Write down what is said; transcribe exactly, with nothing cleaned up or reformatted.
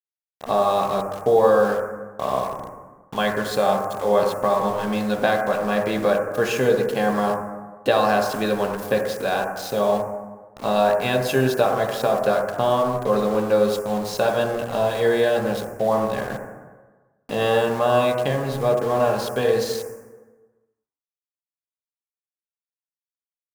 uh, a core uh, Microsoft O S problem. I mean, the back button might be, but for sure the camera, Dell has to be the one to fix that. So uh, answers dot microsoft dot com, go to the Windows Phone seven uh, area, and there's a form there. And my camera's about to run out of space.